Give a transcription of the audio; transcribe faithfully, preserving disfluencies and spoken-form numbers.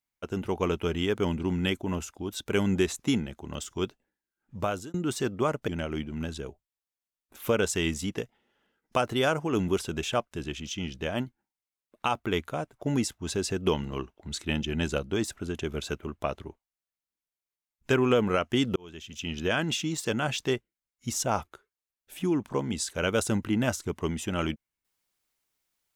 într-o călătorie pe un drum necunoscut spre un destin necunoscut, bazându-se doar pe minunea lui Dumnezeu. Fără să ezite, patriarhul în vârstă de șaptezeci și cinci de ani a plecat cum îi spusese Domnul, cum scrie în Geneza doisprezece, versetul patru. Derulăm rapid douăzeci și cinci de ani și se naște Isaac, fiul promis, care avea să împlinească promisiunea lui